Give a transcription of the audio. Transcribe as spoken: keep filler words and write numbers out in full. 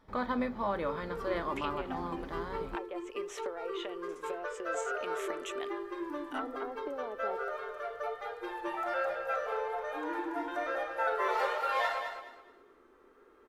ก็ถ้าไม่พอเดี๋ยวให้นักแสดงออกมาวัดนอกก็ได้ I guess inspiration versus infringement. Um, I feel like like